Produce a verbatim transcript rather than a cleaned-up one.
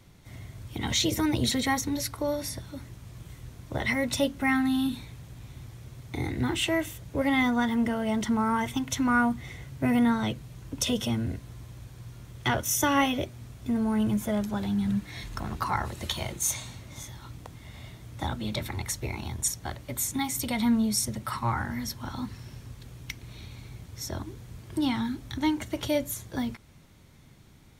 You know, she's the one that usually drives him to school, so let her take Brownie. And I'm not sure if we're gonna let him go again tomorrow. I think tomorrow we're gonna like take him outside in the morning instead of letting him go in the car with the kids. So that'll be a different experience, but it's nice to get him used to the car as well. So yeah, I think the kids, like,